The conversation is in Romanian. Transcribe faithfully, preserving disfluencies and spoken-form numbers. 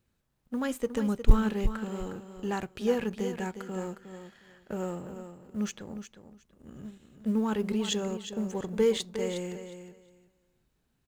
Nu mai este temătoare că l-ar pierde dacă, uh, nu știu, nu are grijă cum vorbește,